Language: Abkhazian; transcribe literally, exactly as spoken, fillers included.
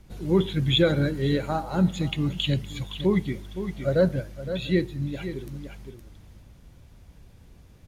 Урҭ рыбжьара еиҳа амцақьоу қьаад зыхәҭоугьы, ҳәарада, ибзиаӡаны иаҳдыруан.